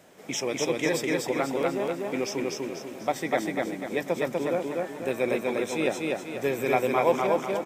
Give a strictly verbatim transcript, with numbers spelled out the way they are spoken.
Y sobre todo quiere seguir cobrando y los suyos, básicamente. Y a estas alturas, desde la hipocresía, desde la demagogia,